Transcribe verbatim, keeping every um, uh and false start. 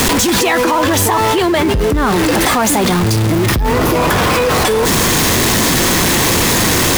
Don't you dare call yourself human! No, of course I don't.